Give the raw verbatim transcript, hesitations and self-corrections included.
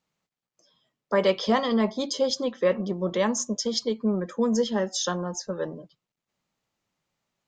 Bei der Kernenergietechnik werden die modernsten Techniken mit hohen Sicherheitsstandards verwendet.